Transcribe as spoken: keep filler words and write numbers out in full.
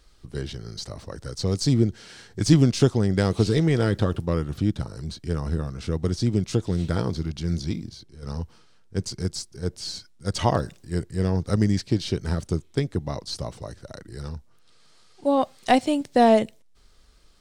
vision and stuff like that. So it's even it's even trickling down, because Amy and I talked about it a few times, you know, here on the show, but it's even trickling down to the Gen Zs, you know. It's it's it's it's hard, you, you know. I mean, these kids shouldn't have to think about stuff like that, you know. Well, I think that